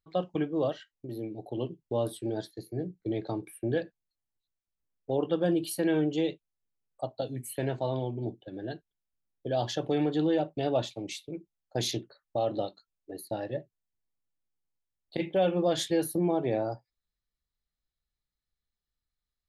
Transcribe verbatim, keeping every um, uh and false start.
Sanatlar Kulübü var bizim okulun, Boğaziçi Üniversitesi'nin Güney Kampüsü'nde. Orada ben iki sene önce, hatta üç sene falan oldu muhtemelen. Böyle ahşap oyamacılığı yapmaya başlamıştım. Kaşık, bardak vesaire. Tekrar bir başlayasım var ya.